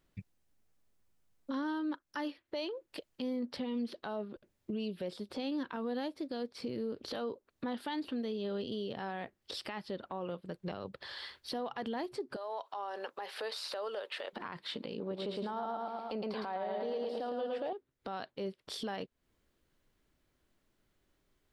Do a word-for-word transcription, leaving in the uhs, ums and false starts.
Um, I think in terms of revisiting, I would like to go to, so my friends from the U A E are scattered all over the globe. So I'd like to go on my first solo trip actually, which is not entirely a solo trip, but it's like